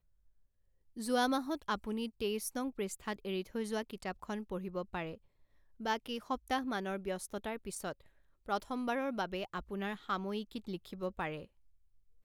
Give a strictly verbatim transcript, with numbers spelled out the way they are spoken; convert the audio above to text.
যোৱা মাহত আপুনি তেইছ নং পৃষ্ঠাত এৰি থৈ যোৱা কিতাপখন পঢ়িব পাৰে বা কেইসপ্তাহমানৰ ব্যস্ততাৰ পিছত প্ৰথমবাৰৰ বাবে আপোনাৰ সাময়িকীত লিখিব পাৰে।